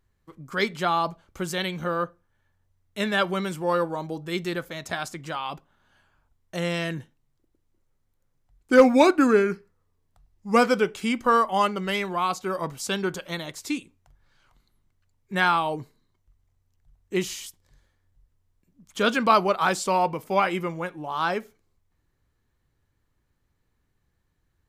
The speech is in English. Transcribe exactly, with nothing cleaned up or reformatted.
great job presenting her in that Women's Royal Rumble. They did a fantastic job. And they're wondering whether to keep her on the main roster or send her to N X T. Now, is judging by what I saw before I even went live,